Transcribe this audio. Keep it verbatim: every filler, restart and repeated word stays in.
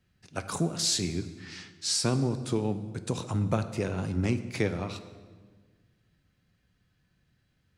לקחו אסיר, שמו אותו בתוך אמבטיה עם מי קרח,